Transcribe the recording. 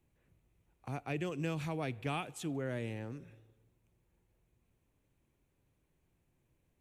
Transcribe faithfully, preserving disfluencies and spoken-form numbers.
I, I don't know how I got to where I am.